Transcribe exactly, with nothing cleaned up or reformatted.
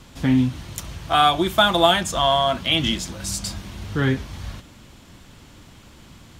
painting? Uh, we found Alliance on Angie's list. Right.